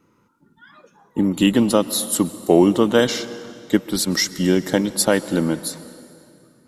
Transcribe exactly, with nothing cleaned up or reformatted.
Im Gegensatz zu Boulder Dash gibt es im Spiel keine Zeitlimits.